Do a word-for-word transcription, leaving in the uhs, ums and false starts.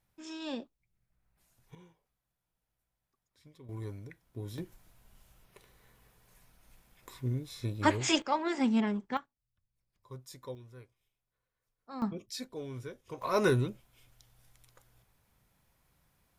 혹시 진짜 모르겠는데? 뭐지? 분식이요? 같이 검은색이라니까? 겉이 검은색. 어. 겉이 검은색? 그럼 안에는?